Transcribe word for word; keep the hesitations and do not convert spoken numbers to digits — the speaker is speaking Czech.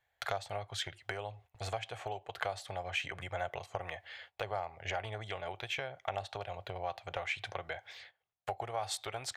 Podcastu na si líbil, zvažte follow podcastu na vaší oblíbené platformě, tak vám žádný nový díl neuteče a nás to bude motivovat v další tvorbě. Pokud vás studentské